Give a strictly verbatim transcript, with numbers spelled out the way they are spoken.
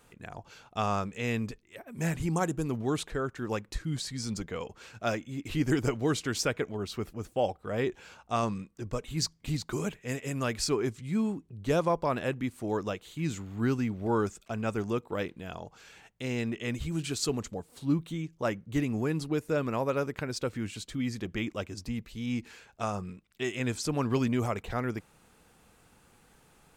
now. Um, and man, he might have been the worst character like two seasons ago, uh, either the worst or second worst with, with Falk. Right. Um, but he's, he's good. And, and like, so if you gave up on Ed before, like he's really worth another look right now. And and he was just so much more fluky, like getting wins with them and all that other kind of stuff. He was just too easy to bait, like his D P. Um, and if someone really knew how to counter the